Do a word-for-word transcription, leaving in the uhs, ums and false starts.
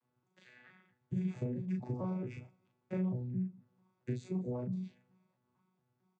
Il fallait du courage, elle en eut, et ce roi dit